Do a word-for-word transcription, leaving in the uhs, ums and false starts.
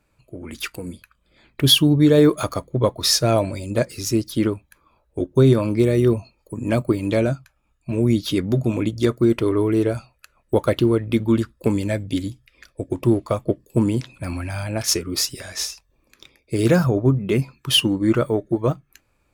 ku buli kikumi. Tusuubirayo akakuba ku ssaawa mwenda ez'ekiro okweyongerayo ku nnaku endala mu wiiki. Ebbugumu lijja kwetooloolera wakati wa diguli kkumi na bbiri okutuuka ku kkumi na munaana Celsius. Era obudde busuubirwa okuba